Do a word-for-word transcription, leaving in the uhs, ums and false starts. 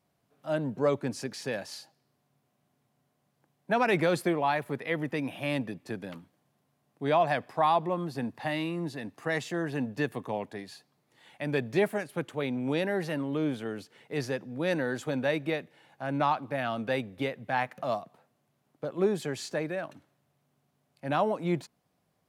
unbroken success. Nobody goes through life with everything handed to them. We all have problems and pains and pressures and difficulties. And the difference between winners and losers is that winners, when they get uh, knocked down, they get back up. But losers stay down. And I want you to